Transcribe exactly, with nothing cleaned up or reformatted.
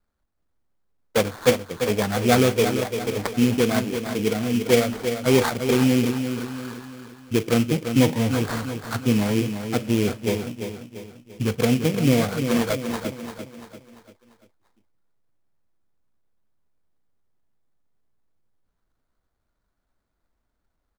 Perfecto, se ganaría los de millonarios, seguramente hay ese premio. De pronto no conoces a tu novio, a tu esposo. De pronto no vas a tener a tu esposo.